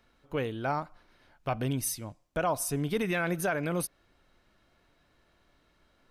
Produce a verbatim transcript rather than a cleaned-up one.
quella va benissimo, però se mi chiedi di analizzare nello